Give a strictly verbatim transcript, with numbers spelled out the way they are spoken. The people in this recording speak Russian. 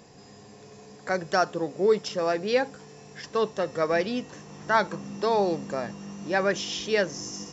когда другой человек что-то говорит так долго, я вообще